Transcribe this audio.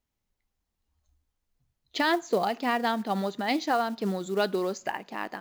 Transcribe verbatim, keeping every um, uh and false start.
چند سوال کردم تا مطمئن شوم که موضوع را درست درک کردم.